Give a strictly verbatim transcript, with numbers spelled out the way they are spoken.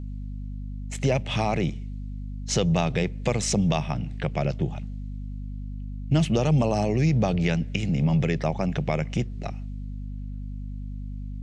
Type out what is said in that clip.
setiap hari sebagai persembahan kepada Tuhan. Nah, saudara, melalui bagian ini memberitahukan kepada kita